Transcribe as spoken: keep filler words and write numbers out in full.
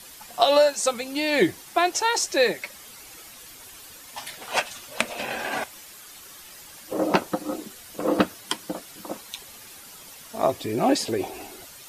I learned something new. Fantastic. I'll do nicely.